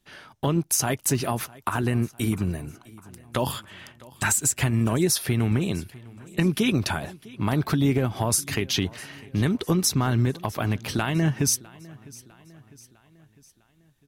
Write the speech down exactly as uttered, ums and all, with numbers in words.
und zeigt sich auf allen Ebenen. Doch das ist kein neues Phänomen. Im Gegenteil, mein Kollege Horst Kretschi nimmt uns mal mit auf eine kleine Historie.